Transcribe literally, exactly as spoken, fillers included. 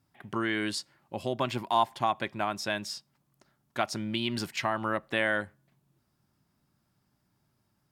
brews, a whole bunch of off-topic nonsense. Got some memes of Charmer up there.